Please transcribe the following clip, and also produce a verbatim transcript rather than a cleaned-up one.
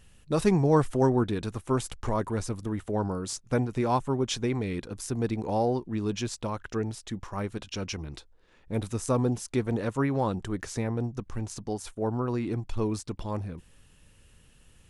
Nothing more forwarded the first progress of the Reformers than the offer which they made of submitting all religious doctrines to private judgment, and the summons given every one to examine the principles formerly imposed upon him.